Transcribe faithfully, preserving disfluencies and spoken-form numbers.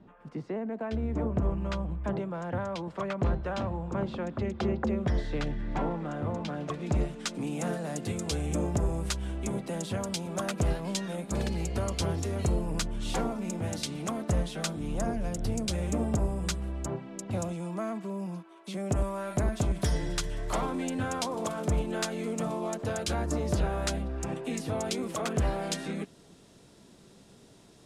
If you say make I leave you, no, no. I dey mara for your matter, oh. My short, take, take, take. Say, oh my, oh my, baby girl. Me, I like the way you move. You tension me, my girl. You make me meet up on the room. Show me mercy, no tension me. I like the way you move. Girl, you my boo. You know I got you too. Call me now, oh, I mean now. You know what I got inside. It's for you for life. You